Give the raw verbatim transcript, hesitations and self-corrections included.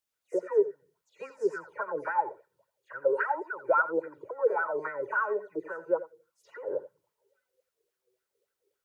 The food Jesus is coming back. And the life of God will be poured out on mankind because of sin.